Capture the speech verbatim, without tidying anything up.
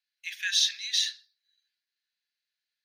I yifassen-is?